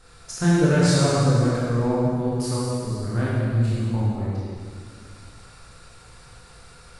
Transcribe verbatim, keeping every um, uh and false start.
Spend the rest of the week alone, also to the American Mission Home Radio.